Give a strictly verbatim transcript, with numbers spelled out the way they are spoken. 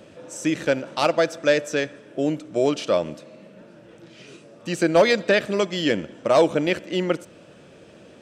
sichern Arbeitsplätze und Wohlstand. Diese neuen Technologien brauchen nicht immer